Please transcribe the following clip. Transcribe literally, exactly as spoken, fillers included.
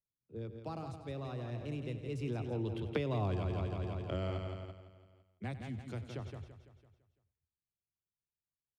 paras pelaaja ja eniten esillä ollut pelaaja. Matthew Tkachuk.